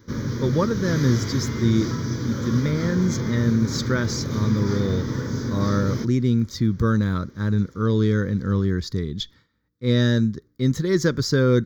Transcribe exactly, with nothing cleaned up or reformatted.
But one of them is just the, the demands and stress on the role are leading to burnout at an earlier and earlier stage. And in today's episode,